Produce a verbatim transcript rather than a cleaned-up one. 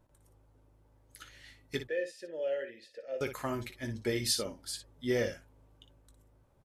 It bears similarities to other crunk and B songs, Yeah!